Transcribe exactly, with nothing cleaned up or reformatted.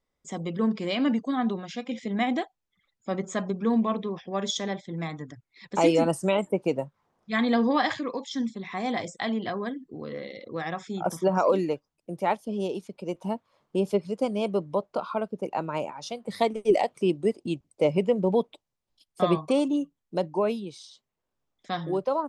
تسبب لهم كده، يا اما بيكون عندهم مشاكل في المعده، فبتسبب لهم برضو حوار الشلل في المعده ده. بس انت ايوه انا سمعت كده. يعني لو هو اخر اوبشن في الحياه، لا اسالي الاول و... واعرفي اصل التفاصيل. هقول لك، انت عارفه هي ايه فكرتها؟ هي فكرتها ان هي بتبطئ حركه الامعاء عشان تخلي الاكل يبط- يتهضم ببطء، اه، فبالتالي ما تجوعيش. فاهمه. وطبعا